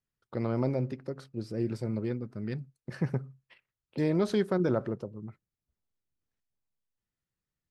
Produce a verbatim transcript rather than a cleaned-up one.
Cuando me mandan TikToks, pues ahí los ando viendo también. Que no soy fan de la plataforma.